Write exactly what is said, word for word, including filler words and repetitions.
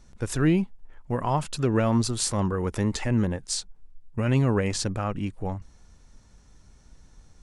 The three were off to the realms of slumber within ten minutes, running a race about equal.